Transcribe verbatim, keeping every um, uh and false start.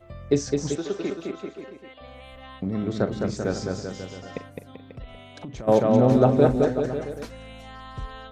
Es justo eso que, que, que, que unen los artistas. Chao, chao, la fe.